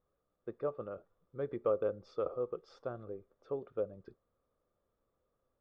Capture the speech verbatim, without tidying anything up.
The Governor, maybe by then Sir Herbert Stanley, told Venning to